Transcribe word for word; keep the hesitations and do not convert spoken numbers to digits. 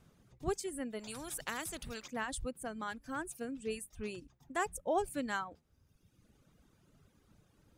which is in the news as it will clash with Salman Khan's film Race three. That's all for now.